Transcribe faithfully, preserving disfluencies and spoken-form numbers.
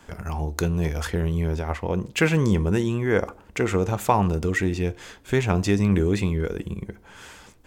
然后跟那个黑人音乐家说这是你们的音乐啊。这时候他放的都是一些非常接近流行乐的音乐，